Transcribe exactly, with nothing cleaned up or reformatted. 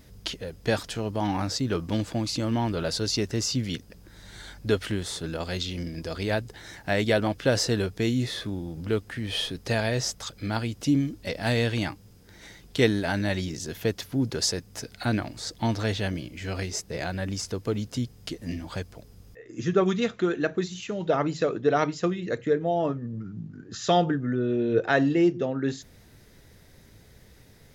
perturbant ainsi le bon fonctionnement de la société civile. De plus, le régime de Riyad a également placé le pays sous blocus terrestre, maritime et aérien. Quelle analyse faites-vous de cette annonce? André Jamy, juriste et analyste politique, nous répond. Je dois vous dire que la position d'Arabie, de l'Arabie Saoudite actuellement semble aller dans le